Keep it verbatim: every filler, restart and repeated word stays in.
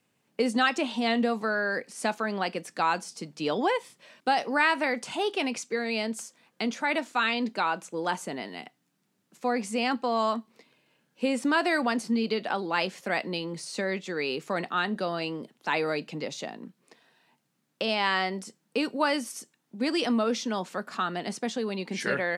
is not to hand over suffering like it's God's to deal with, but rather take an experience and try to find God's lesson in it. For example, his mother once needed a life-threatening surgery for an ongoing thyroid condition. And it was really emotional for Common, especially when you consider